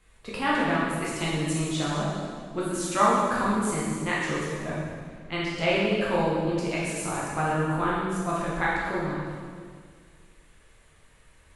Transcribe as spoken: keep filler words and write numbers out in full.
To counterbalance this tendency in Charlotte was the strong common sense natural to her, and daily called into exercise by the requirements of her practical life.